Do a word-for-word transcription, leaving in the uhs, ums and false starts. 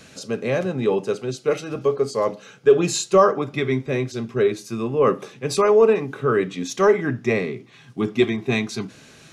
Testament and in the Old Testament, especially the book of Psalms, that we start with giving thanks and praise to the Lord. And so I want to encourage you, start your day with giving thanks and